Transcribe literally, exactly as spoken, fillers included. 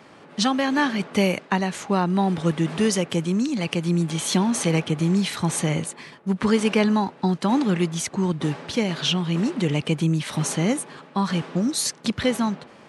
Jean Bernard était à la fois membre de deux académies, l'Académie des sciences et l'Académie française. Vous pourrez également entendre le discours de Pierre Jean Rémy de l'Académie française en réponse, qui présente